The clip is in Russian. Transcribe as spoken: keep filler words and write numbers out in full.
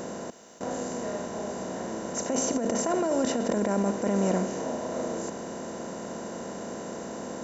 спасибо это самая лучшая программа про мир